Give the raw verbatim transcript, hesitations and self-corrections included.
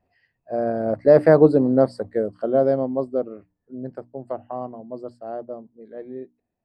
آآ تلاقي فيها جزء من نَفْسك كده، تخلّيها دايمًا مصدر إن أنت تكون فرحان أو مصدر سعادة م ال